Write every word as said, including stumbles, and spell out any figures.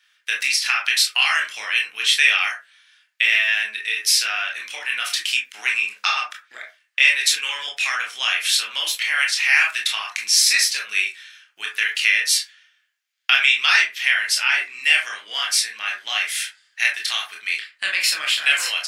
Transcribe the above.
that these topics are important, which they are, and it's uh, important enough to keep bringing up, right. and it's a normal part of life. So most parents have the talk consistently with their kids. I mean, my parents, I never once in my life had to talk with me. That makes so much sense. Never once.